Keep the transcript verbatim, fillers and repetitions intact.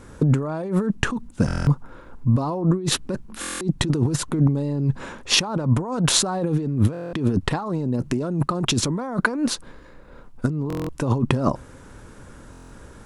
The driver took them, bowed respectfully to the whiskered man, shot a broadside of invective Italian at the unconscious Americans, and left the hotel.